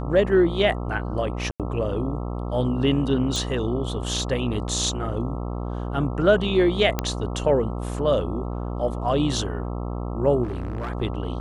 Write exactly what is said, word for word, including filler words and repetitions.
Redder yet that light shall glow on Linden's hills of stained snow, and bloodier yet the torrent flow of Iser rolling rapidly.